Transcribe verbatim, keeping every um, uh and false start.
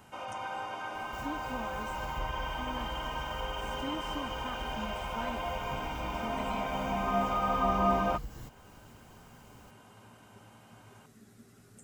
Heat-wise, still so hot from the flight to the air.